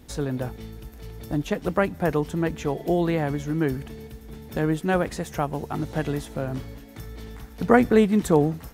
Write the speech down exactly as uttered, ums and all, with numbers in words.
cylinder. Then check the brake pedal to make sure all the air is removed. There is no excess travel and the pedal is firm. The brake bleeding tool